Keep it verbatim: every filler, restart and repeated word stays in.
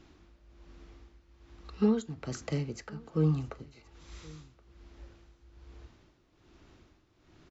можно поставить какой нибудь